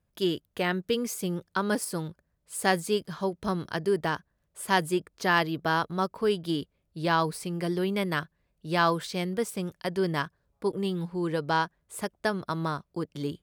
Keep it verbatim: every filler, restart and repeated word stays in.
ꯀꯤ ꯀꯦꯝꯞꯁꯤꯡ ꯑꯃꯁꯨꯡ ꯁꯖꯤꯛ ꯍꯧꯐꯝ ꯑꯗꯨꯗ ꯁꯖꯤꯛ ꯆꯥꯔꯤꯕ ꯃꯈꯣꯏꯒꯤ ꯌꯥꯎꯁꯤꯡꯒ ꯂꯣꯏꯅꯅ ꯌꯥꯎꯁꯦꯟꯕꯁꯤꯡ ꯑꯗꯨꯅ ꯄꯨꯛꯅꯤꯡ ꯍꯨꯔꯕ ꯁꯛꯇꯝ ꯑꯃ ꯎꯠꯂꯤ꯫